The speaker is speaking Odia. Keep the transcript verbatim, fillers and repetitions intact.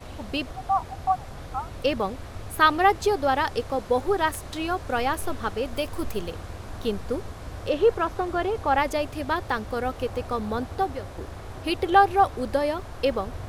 ବିବାଦ ଉପନିବେଶ ଏବଂ ସାମ୍ରାଜ୍ୟ ଦ୍ୱାରା ଏକ ବହୁରାଷ୍ଟ୍ରୀୟ ପ୍ରୟାସ ଭାବେ ଦେଖୁଥିଲେ, କିନ୍ତୁ ଏହି ପ୍ରସଙ୍ଗରେ କରାଯାଇଥିବା ତାଙ୍କର କେତେକ ମନ୍ତବ୍ୟକୁ ହିଟଲରର ଉଦୟ ଏବଂ